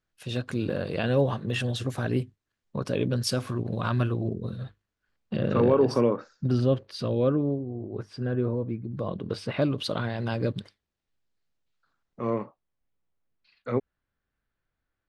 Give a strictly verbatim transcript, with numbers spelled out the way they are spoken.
في شكل، يعني هو مش مصروف عليه. هو تقريبا سافروا وعملوا صوروا آه، وخلاص. بالظبط صوروا، والسيناريو هو بيجيب بعضه، بس حلو بصراحة يعني عجبني. اه.